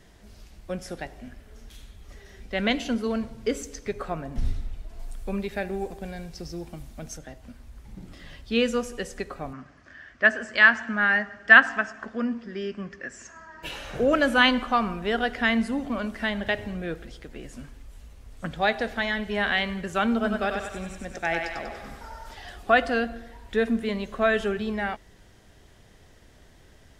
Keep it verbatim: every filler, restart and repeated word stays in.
und zu retten. Der Menschensohn ist gekommen, um die Verlorenen zu suchen und zu retten. Jesus ist gekommen. Das ist erstmal das, was grundlegend ist. Ohne sein Kommen wäre kein Suchen und kein Retten möglich gewesen. Und heute feiern wir einen besonderen Gottesdienst mit drei Taufen. Heute dürfen wir Nicole Jolina